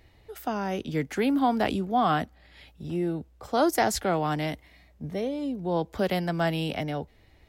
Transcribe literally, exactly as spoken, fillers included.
identify your dream home that you want, you close escrow on it, they will put in the money and it'll